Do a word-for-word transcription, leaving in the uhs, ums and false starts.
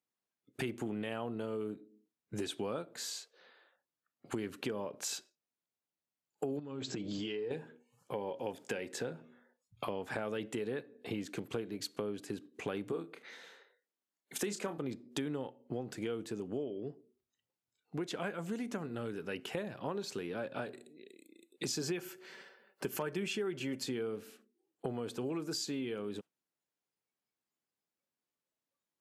people now know this works. We've got almost a year of, of data of how they did it. He's completely exposed his playbook. If these companies do not want to go to the wall, which I, I really don't know that they care, honestly. I, I, it's as if the fiduciary duty of almost all of the C E Os